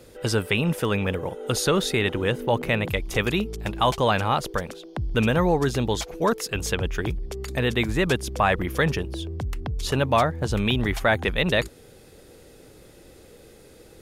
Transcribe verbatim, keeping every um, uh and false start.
is a vein-filling mineral associated with volcanic activity and alkaline hot springs. The mineral resembles quartz in symmetry, and it exhibits birefringence. Cinnabar has a mean refractive index